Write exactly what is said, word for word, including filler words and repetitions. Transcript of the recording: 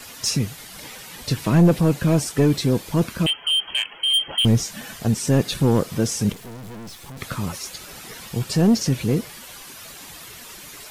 two. To find the podcast, go to your podcast and search for the Saint Albans Podcast. Alternatively,